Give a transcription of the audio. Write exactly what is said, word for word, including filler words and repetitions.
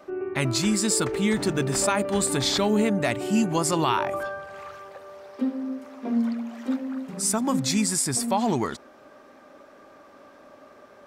And Jesus appeared to the disciples to show him that he was alive. Some of Jesus' followers